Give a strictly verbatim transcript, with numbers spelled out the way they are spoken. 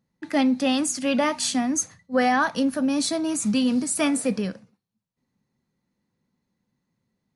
It contains redactions where information is deemed sensitive.